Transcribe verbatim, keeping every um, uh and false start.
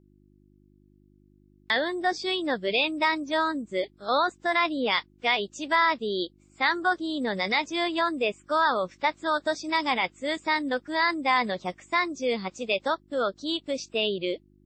ラウンド首位のブレンダン・ジョーンズ、オーストラリアがいちバーディー、さんボギーのななじゅうよんでスコアをふたつ落としながら通算ろくアンダーのひゃくさんじゅうはちでトップをキープしている。